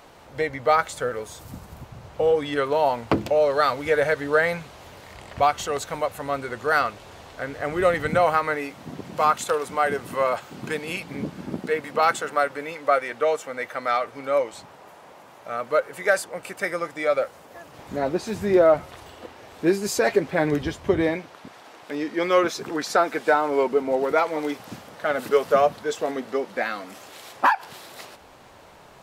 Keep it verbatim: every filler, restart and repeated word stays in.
baby box turtles all year long, all around. We get a heavy rain, box turtles come up from under the ground. And, and we don't even know how many box turtles might have uh, been eaten. Baby box turtles might have been eaten by the adults when they come out, who knows. Uh, but if you guys want to take a look at the other. Now this is the, uh, this is the second pen we just put in. And you, you'll notice we sunk it down a little bit more. Where that one we kind of built up, this one we built down.